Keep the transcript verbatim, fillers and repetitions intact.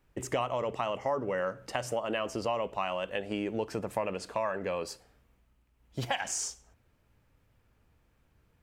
it's got autopilot hardware. Tesla announces autopilot, and he looks at the front of his car and goes, yes.